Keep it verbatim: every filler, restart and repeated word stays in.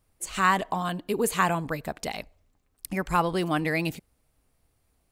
Had on, it was had on breakup day. You're probably wondering if